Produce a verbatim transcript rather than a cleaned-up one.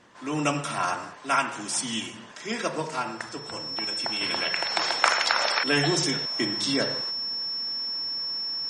ลุงน้ำขานล้านผู้ซีคือกับพวกท่านทุกคนอยู่ในที่นี้นั่นแหละเลยรู้สึกเป็นเกียรติ